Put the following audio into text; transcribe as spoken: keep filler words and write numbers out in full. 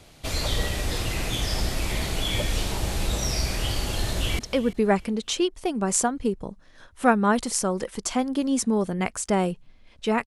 It would be reckoned a cheap thing by some people, for I might have sold it for ten guineas more the next day. Jack